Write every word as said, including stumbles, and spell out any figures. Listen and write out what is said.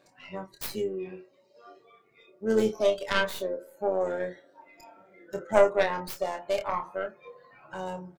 I have to really thank Asher for the programs that they offer. Um,